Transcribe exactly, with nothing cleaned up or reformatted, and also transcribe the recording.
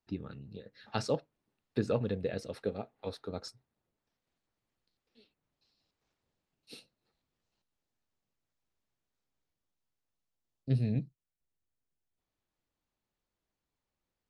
die man hier. Hast auch, bist auch mit dem D S aufgewa aufgewachsen? Mhm.